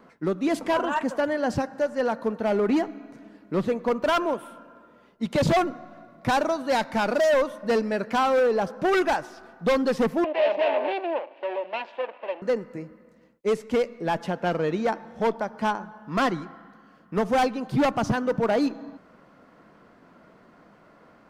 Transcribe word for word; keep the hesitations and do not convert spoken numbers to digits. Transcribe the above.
Los diez carros que están en las actas de la Contraloría, los encontramos. ¿Y qué son? Carros de acarreos del mercado de las pulgas, donde se funde ese aluminio. Lo más sorprendente es que la chatarrería J K Mari no fue alguien que iba pasando por ahí.